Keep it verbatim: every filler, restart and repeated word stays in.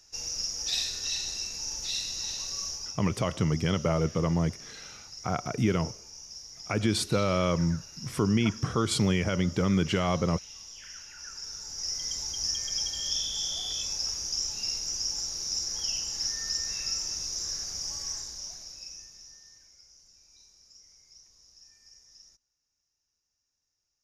I'm going to talk to him again about it, but I'm like, I, you know, I just, um, for me personally, having done the job, and I